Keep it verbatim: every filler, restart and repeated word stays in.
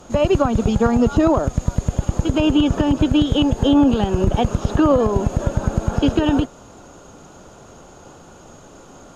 Baby going to be during the tour? The baby is going to be in England at school. She's going to be